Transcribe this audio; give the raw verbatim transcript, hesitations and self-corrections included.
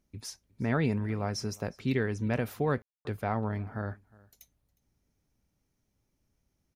Marion realizes that Peter is metaphorically devouring her.